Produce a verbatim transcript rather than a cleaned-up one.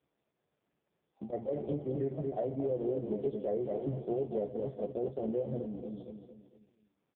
But then in twenty-five year old British died, I think four Japanese couples on their enemies.